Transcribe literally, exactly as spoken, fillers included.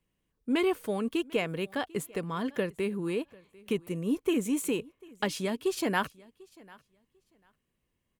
میرے فون کے کیمرے کا استعمال کرتے ہوئے کتنی تیزی سے اشیاء کی شناخت